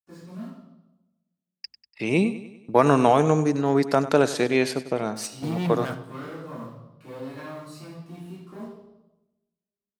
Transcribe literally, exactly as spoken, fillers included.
¿Sí? Bueno, no, no vi no vi tanta la serie esa para no me Sí, me acuerdo. acuerdo que él era un científico